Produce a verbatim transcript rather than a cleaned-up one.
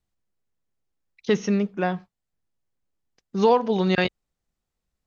Kesinlikle. Zor bulunuyor.